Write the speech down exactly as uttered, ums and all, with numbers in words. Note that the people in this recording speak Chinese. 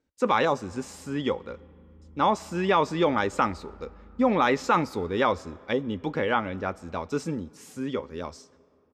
这把钥匙是私有的，然后私钥是用来上锁的，用来上锁的钥匙，哎，你不可以让人家知道，这是你私有的钥匙。